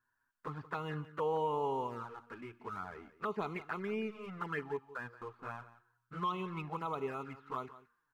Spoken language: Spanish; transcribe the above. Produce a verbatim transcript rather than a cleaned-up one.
pues están en toda la película y no sé, a mí a mí no me gusta eso, o sea, no hay ninguna variedad visual